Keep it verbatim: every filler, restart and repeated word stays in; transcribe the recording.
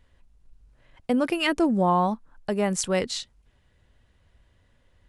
And looking at the wall against which